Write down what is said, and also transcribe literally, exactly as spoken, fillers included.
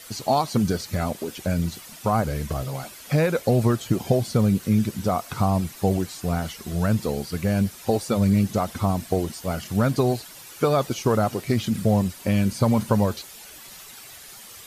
this awesome discount, which ends Friday, by the way. Head over to wholesalinginc.com forward slash rentals. Again, wholesalinginc.com forward slash rentals. Fill out the short application form, and someone from our